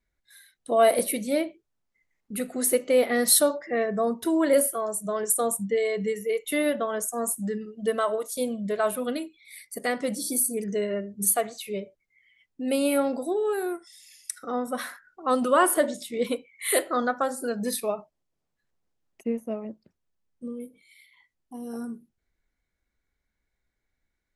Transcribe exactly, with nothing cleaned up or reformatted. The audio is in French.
pour euh, étudier. Du coup, c'était un choc euh, dans tous les sens, dans le sens des, des études, dans le sens de, de ma routine de la journée. C'était un peu difficile de, de s'habituer. Mais en gros, euh, on va, on doit s'habituer. On n'a pas de choix. C'est ça, oui. Oui. Euh,